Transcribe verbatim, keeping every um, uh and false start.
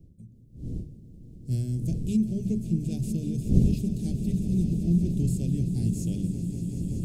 و این عمر پانزده ساله خودش رو تبدیل کنه به عمر دو ساله یا پنج ساله.